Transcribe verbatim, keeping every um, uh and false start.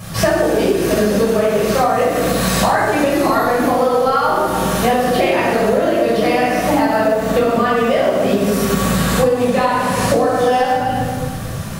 Simple beats, and this is the way to get started. Or if you've been carving for a little while, there's a chance, a really good chance to have a, do a monumental piece when you've got forklift,